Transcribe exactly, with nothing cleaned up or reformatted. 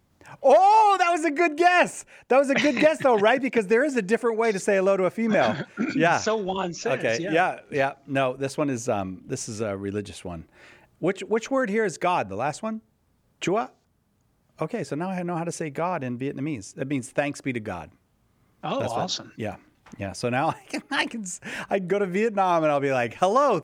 Oh, that was a good guess. That was a good guess, though, right? Because there is a different way to say hello to a female. Yeah. So Juan says. Okay. Yeah. yeah. Yeah. No, this one is um. This is a religious one. Which which word here is God? The last one, Chua. Okay, so now I know how to say God in Vietnamese. That means thanks be to God. Oh, That's awesome. What, yeah. Yeah. So now I can I can I can go to Vietnam and I'll be like, hello,